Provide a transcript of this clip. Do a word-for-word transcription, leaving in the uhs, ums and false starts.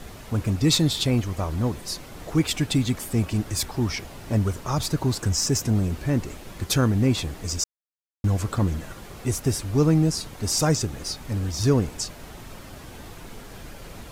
When conditions change without notice, quick strategic thinking is crucial, and with obstacles consistently impending, determination is essential in overcoming them. It's this willingness, decisiveness, and resilience